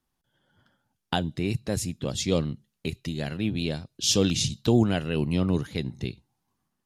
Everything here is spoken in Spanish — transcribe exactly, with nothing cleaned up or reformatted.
Ante esta situación, Estigarribia solicitó una reunión urgente.